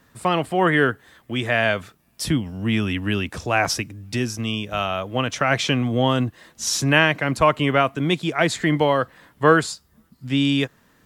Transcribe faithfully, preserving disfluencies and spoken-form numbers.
Final four here, we have two really, really classic Disney, uh, one attraction, one snack. I'm talking about the Mickey Ice Cream Bar versus the